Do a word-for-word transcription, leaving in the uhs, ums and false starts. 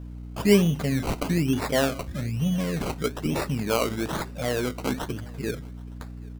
Stealing things to the south and numerous vacation loggers are located here.